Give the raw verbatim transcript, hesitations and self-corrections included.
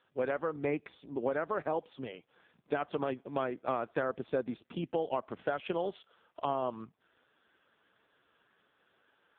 Whatever makes, whatever helps me. That's what my, my uh, therapist said. These people are professionals. Um,